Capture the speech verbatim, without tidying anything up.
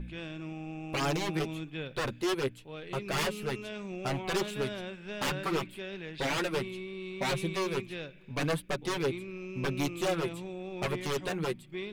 ਪਾਣੀ ਵਿੱਚ, ਧਰਤੀ ਵਿੱਚ, ਆਕਾਸ਼ ਵਿੱਚ, ਅੰਤਰਿਕਸ਼ ਵਿੱਚ, ਅੱਗ ਵਿੱਚ, ਪੌਣ ਵਿੱਚ, ਔਸ਼ਧੀ ਵਿੱਚ, ਬਨਸਪਤੀ ਵਿੱਚ, ਬਗੀਚਿਆਂ ਵਿੱਚ, ਅਵਚੇਤਨ ਵਿੱਚ,